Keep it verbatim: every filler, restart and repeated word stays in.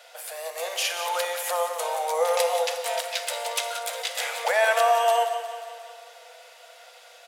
an inch away from the world, when all